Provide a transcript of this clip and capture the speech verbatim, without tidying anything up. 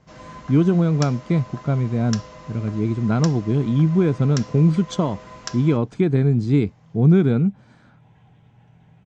요정 모형과 함께 국감에 대한 여러가지 얘기 좀 나눠보고요. 이 부에서는 공수처 이게 어떻게 되는지 오늘은